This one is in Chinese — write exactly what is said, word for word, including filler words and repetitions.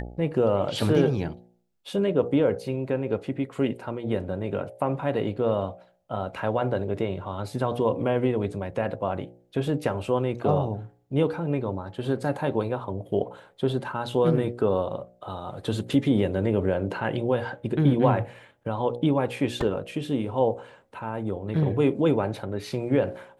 那个什么电是影？是那个比尔金跟那个 P P. Cree 他们演的那个翻拍的一个呃台湾的那个电影，好像是叫做《Married with My Dead Body》，就是讲说那个哦，你有看那个吗？就是在泰国应该很火，就是他说那嗯个呃就是 P P 演的那个人，他因为一个意外，嗯嗯然后意外去世了，去世以后他有那个未嗯未完成的心愿，